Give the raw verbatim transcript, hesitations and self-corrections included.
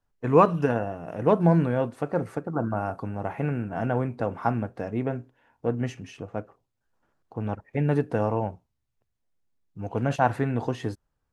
الواد الواد منه ياض، فاكر فاكر لما كنا رايحين انا وانت ومحمد تقريبا. الواد مش مش لو فاكر، كنا رايحين نادي الطيران، وما كناش عارفين نخش ازاي.